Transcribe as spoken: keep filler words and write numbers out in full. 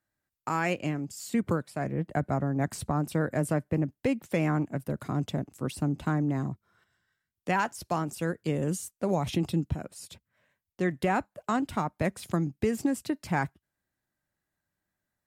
I am super excited about our next sponsor, as I've been a big fan of their content for some time now. That sponsor is The Washington Post. Their depth on topics from business to tech